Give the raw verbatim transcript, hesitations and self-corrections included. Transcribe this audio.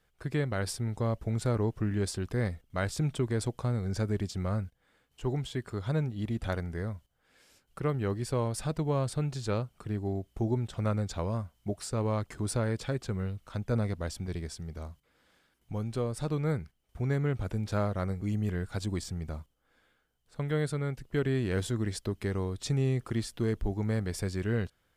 크게 말씀과 봉사로 분류했을 때 말씀 쪽에 속하는 은사들이지만 조금씩 그 하는 일이 다른데요. 그럼 여기서 사도와 선지자 그리고 복음 전하는 자와 목사와 교사의 차이점을 간단하게 말씀드리겠습니다. 먼저 사도는 보냄을 받은 자라는 의미를 가지고 있습니다. 성경에서는 특별히 예수 그리스도께로 친히 그리스도의 복음의 메시지를